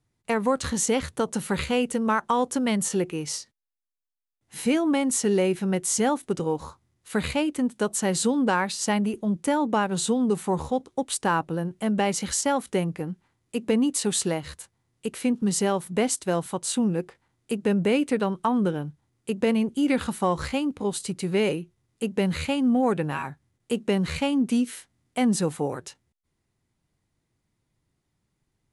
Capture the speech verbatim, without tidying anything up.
Er wordt gezegd dat te vergeten maar al te menselijk is. Veel mensen leven met zelfbedrog, vergetend dat zij zondaars zijn die ontelbare zonden voor God opstapelen en bij zichzelf denken: ik ben niet zo slecht, ik vind mezelf best wel fatsoenlijk, ik ben beter dan anderen, ik ben in ieder geval geen prostituee, ik ben geen moordenaar, ik ben geen dief, enzovoort.